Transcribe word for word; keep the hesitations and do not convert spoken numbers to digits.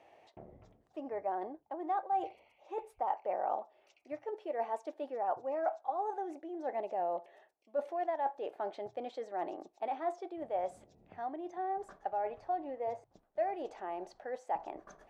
finger gun, and when that light hits that barrel, your computer has to figure out where all of those beams are going to go before that update function finishes running. And it has to do this how many times? I've already told you this, thirty times per second.